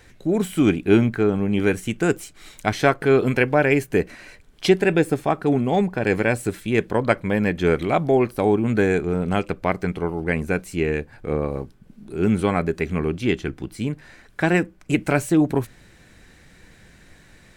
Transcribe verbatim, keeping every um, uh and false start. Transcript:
cursuri încă în universități. Așa că întrebarea este: ce trebuie să facă un om care vrea să fie product manager la Bolt sau oriunde în altă parte într-o organizație uh, în zona de tehnologie cel puțin, care e traseul profesional?